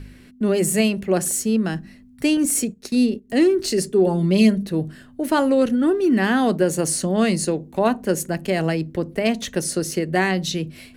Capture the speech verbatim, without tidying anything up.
No exemplo acima, tem-se que, antes do aumento, o valor nominal das ações ou cotas daquela hipotética sociedade